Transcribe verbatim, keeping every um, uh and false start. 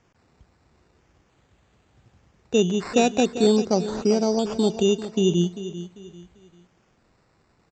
пятьдесят оттенков серого смотреть фильм.